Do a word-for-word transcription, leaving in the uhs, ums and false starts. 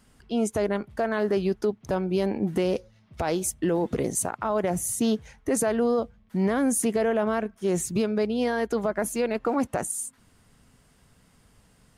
Instagram, canal de YouTube también de País Lobo Prensa. Ahora sí, te saludo, Nancy Carola Márquez. Bienvenida de tus vacaciones, ¿cómo estás?